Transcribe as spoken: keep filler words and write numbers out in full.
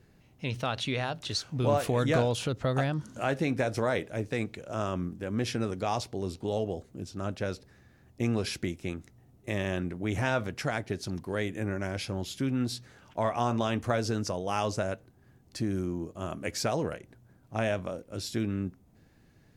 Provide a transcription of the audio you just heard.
Any thoughts you have, just moving well, forward yeah, goals for the program? I, I think that's right. I think um, the mission of the gospel is global. It's not just English speaking. And we have attracted some great international students. Our online presence allows that to um, accelerate. I have a, a student